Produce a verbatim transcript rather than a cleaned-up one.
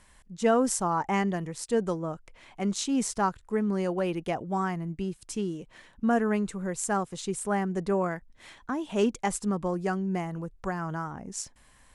Jo saw and understood the look, and she stalked grimly away to get wine and beef tea, muttering to herself as she slammed the door, "I hate estimable young men with brown eyes."